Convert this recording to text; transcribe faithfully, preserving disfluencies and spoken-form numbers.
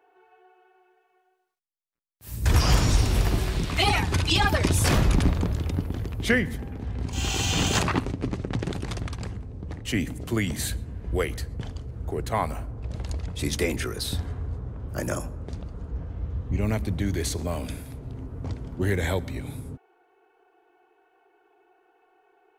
There! The others! Chief! Chief, please, wait. Cortana. She's dangerous. I know. You don't have to do this alone. We're here to help you.